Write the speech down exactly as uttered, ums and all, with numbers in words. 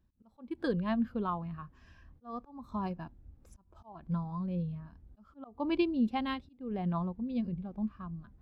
แล้วคนที่ตื่นง่ายมันคือเราไงคะเราก็ต้องมาคอยแบบซัปพอร์ตน้องอะไรอย่างเงี้ยแล้วคือเราก็ไม่ได้มีแค่หน้าที่ดูแลน้องเราก็มีอย่างอื่นที่เราต้องทำอะ